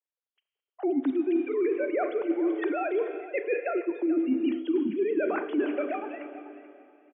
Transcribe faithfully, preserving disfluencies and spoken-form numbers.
Compito del proletariato rivoluzionario è pertanto quello di distruggere la macchina statale.